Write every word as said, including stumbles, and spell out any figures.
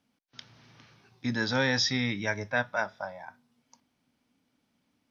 Ida zoea si ya kitapa faya.